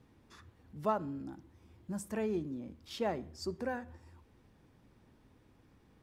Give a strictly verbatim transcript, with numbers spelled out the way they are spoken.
Ванна, настроение, чай с утра